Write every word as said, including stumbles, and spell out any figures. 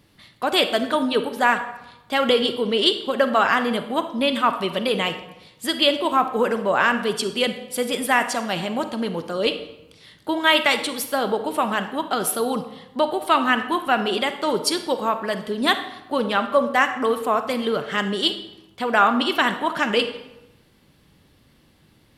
có thể tấn công nhiều quốc gia. Theo đề nghị của Mỹ, Hội đồng Bảo an Liên Hợp Quốc nên họp về vấn đề này. Dự kiến cuộc họp của Hội đồng Bảo an về Triều Tiên sẽ diễn ra trong ngày hai mươi mốt tháng mười một tới. Cùng ngày tại trụ sở Bộ Quốc phòng Hàn Quốc ở Seoul, Bộ Quốc phòng Hàn Quốc và Mỹ đã tổ chức cuộc họp lần thứ nhất của nhóm công tác đối phó tên lửa Hàn-Mỹ. Theo đó, Mỹ và Hàn Quốc khẳng định